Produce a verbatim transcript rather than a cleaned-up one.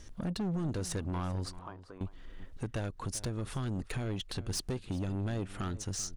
"I do wonder," said Myles, quaintly, "that thou couldst ever find the courage to bespeak a young maid, Francis.